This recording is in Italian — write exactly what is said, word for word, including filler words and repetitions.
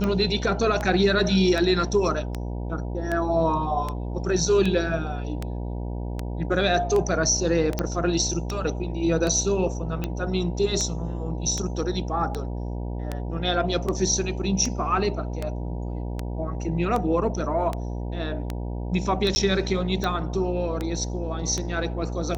sono dedicato alla carriera di allenatore, perché ho, ho preso il, il, il brevetto per essere per fare l'istruttore, quindi adesso fondamentalmente sono un istruttore di paddle. Eh, non è la mia professione principale, perché comunque ho anche il mio lavoro, però eh, mi fa piacere che ogni tanto riesco a insegnare qualcosa